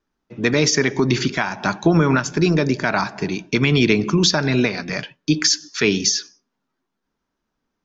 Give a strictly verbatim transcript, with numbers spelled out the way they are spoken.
deve essere codificata come una stringa di caratteri e venire inclusa nell'header X-Face.